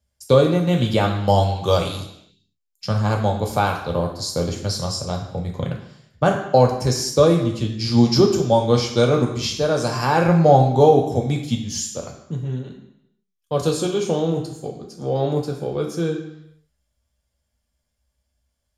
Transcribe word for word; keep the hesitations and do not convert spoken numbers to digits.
استایل نمیگم مانگایی، چون هر مانگا فرق داره آرت استایلش، مثل مثلا کومیکو اینا. من آرت استایلی که جوجو تو مانگاش داره رو بیشتر از هر مانگا و کمیکی دوست دارم. آرت استایل شما متفاوته، واقعا متفاوته.